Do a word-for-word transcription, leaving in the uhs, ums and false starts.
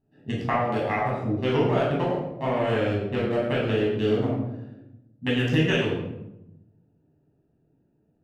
en travl arbejdsuge. Så jeg håber, at det går, og øh, jeg vil i hvert fald øh, glæde mig. Men jeg tænker jo,